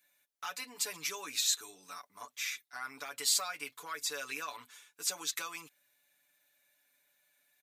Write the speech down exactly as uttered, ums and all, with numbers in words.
I didn't enjoy school that much, and I decided quite early on that I was going...